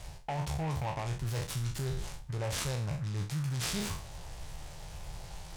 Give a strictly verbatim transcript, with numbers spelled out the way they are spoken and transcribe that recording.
Entre autres, on va parler des activités de la chaîne Les Ducs de Chypre.